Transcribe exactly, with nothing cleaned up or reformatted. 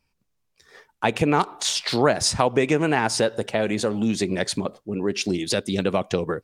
I cannot stress how big of an asset the Coyotes are losing next month when Rich leaves at the end of October.